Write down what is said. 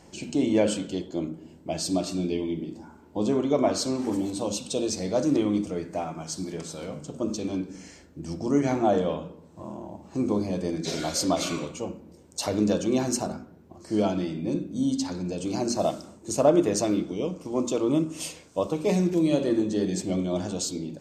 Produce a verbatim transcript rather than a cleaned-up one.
쉽게 이해할 수 있게끔 말씀하시는 내용입니다. 어제 우리가 말씀을 보면서 십 절에 세 가지 내용이 들어있다 말씀드렸어요. 첫 번째는 누구를 향하여 어, 행동해야 되는지 말씀하신 거죠. 작은 자 중에 한 사람, 교회 안에 있는 이 작은 자 중에 한 사람, 그 사람이 대상이고요. 두 번째로는 어떻게 행동해야 되는지에 대해서 명령을 하셨습니다.